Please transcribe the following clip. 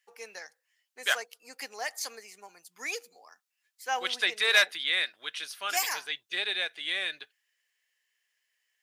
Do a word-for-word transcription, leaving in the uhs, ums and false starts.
in there. And it's yeah. like, you can let some of these moments breathe more. So which they did at the end, which is funny yeah. because they did it at the end